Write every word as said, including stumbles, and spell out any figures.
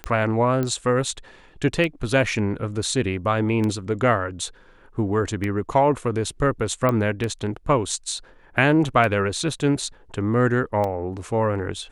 plan was, first, to take possession of the city by means of the guards, who were to be recalled for this purpose from their distant posts, and by their assistance to murder all the foreigners.